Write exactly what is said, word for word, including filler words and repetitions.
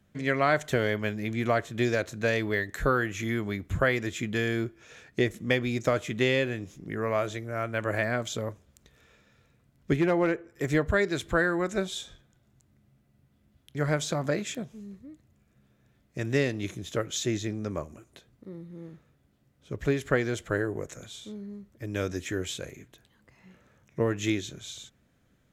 your life to him. And if you'd like to do that today, we encourage you. We pray that you do. If maybe you thought you did and you're realizing no, I never have. So, but you know what? If you'll pray this prayer with us, you'll have salvation. Mm-hmm. And then you can start seizing the moment. Mm-hmm. So please pray this prayer with us mm-hmm. and know that you're saved. Okay. Lord Jesus,